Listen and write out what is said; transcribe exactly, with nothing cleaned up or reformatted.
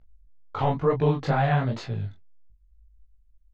Comparable diameter.